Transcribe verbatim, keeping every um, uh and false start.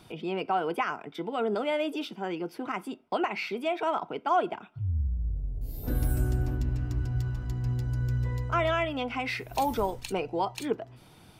也是因为高油价了，只不过说能源危机是它的一个催化剂。我们把时间稍微往回倒一点。二零二零年开始，欧洲、美国、日本